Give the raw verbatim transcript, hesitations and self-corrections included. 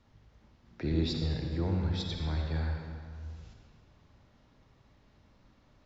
песня юность моя